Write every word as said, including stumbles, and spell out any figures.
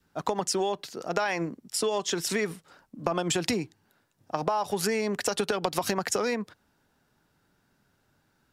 עקום התשואות עדיין תשואות של סביב בממשלתי, ארבעה אחוזים, קצת יותר בטווחים הקצרים.